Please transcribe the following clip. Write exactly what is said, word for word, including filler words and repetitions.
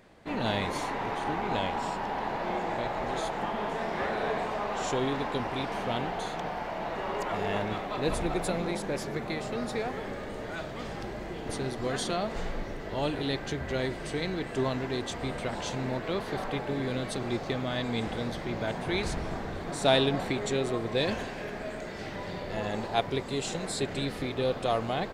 Very nice. It's really nice. If I can just show you the complete front. And let's look at some of these specifications here. It says Versa, all-electric drivetrain with two hundred H P traction motor, fifty-two units of lithium-ion maintenance-free batteries, silent features over there, and application city feeder tarmac.